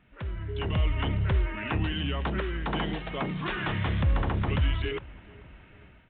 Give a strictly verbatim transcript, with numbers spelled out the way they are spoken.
Balvin, Willie William, Gangsta,